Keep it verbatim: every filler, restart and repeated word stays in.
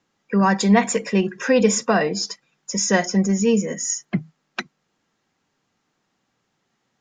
who are genetically predisposed to certain diseases.